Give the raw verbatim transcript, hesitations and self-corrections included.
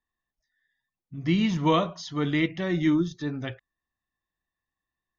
These works were later used in the